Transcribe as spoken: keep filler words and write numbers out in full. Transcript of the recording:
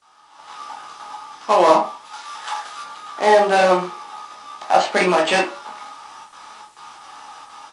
Oh well. And, um, that's pretty much it.